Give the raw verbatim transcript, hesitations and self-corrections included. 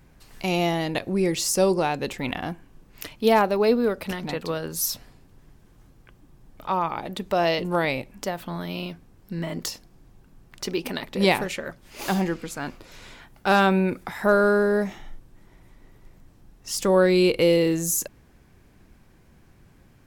And we are so glad that Trina... Yeah, the way we were connected, connected. was odd, but right. definitely meant to be connected, yeah, for sure. one hundred percent. Um, her story is